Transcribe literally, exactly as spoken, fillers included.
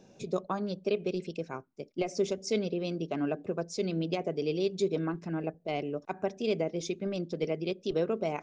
ogni tre verifiche fatte. Le associazioni rivendicano l'approvazione immediata delle leggi che mancano all'appello, a partire dal recepimento della direttiva europea